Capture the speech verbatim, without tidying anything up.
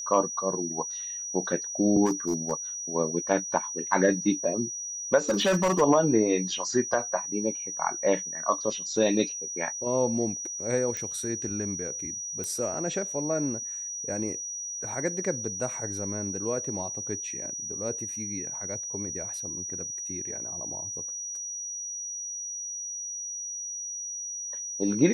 كركر و وكتكوت و و وتتح والحاجات دي فاهم. بس انا شايف برضو والله ان إن شخصيه تتح دي نجحت على الاخر، يعني اكتر شخصيه نجحت يعني. اه ممكن هي وشخصية الليمبي اكيد، بس انا شايف والله ان يعني الحاجات دي كانت بتضحك زمان، دلوقتي ما اعتقدش، يعني دلوقتي في حاجات كوميدي احسن من كده بكتير يعني على ما اعتقد. الجيل